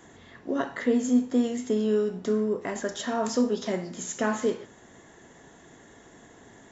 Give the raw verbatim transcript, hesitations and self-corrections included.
what crazy things did you do as a child so we can discuss it